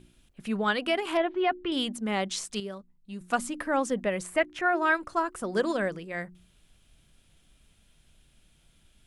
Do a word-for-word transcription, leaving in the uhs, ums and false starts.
If you want to get ahead of the upbeads, Madge Steele, you fussy curls had better set your alarm clocks a little earlier.